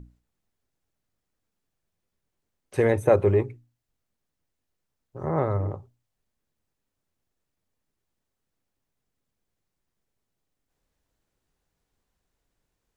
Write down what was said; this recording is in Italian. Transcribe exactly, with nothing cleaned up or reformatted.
Sei mai stato lì? Ah,